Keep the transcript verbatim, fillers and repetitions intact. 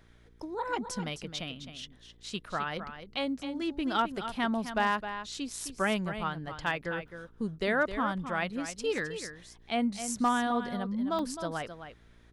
"Glad to make a change," she cried, and leaping off the camel's back, she sprang upon the tiger, who thereupon dried his tears and smiled in a most delightful